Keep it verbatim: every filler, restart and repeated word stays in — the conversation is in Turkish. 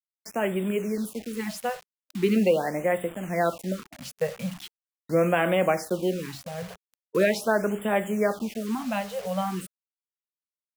yirmi yedi yirmi sekiz yaşlar benim de yani gerçekten hayatıma işte ilk yön vermeye başladığım yaşlarda. O yaşlarda bu tercihi yapmış olmam bence olağanüstü.